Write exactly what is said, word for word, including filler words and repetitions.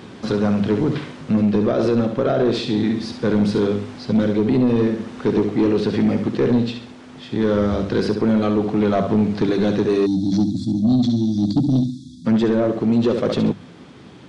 de anul trecut, un de bază în apărare și sperăm să, să meargă bine, cred că cu el o să fim mai puternici și uh, trebuie să punem la lucrurile la punct legate de mingii. În general, cu mingea facem